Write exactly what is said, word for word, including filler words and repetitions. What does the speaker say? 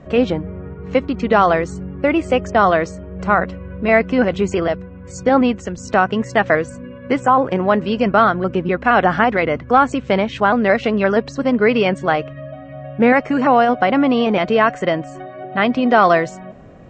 Cajun, fifty-two dollars. thirty-six dollars. Tarte, Maracuja Juicy Lip. Still needs some stocking stuffers. This all-in-one vegan balm will give your pout a hydrated, glossy finish while nourishing your lips with ingredients like Maracuja oil, vitamin E and antioxidants. nineteen dollars.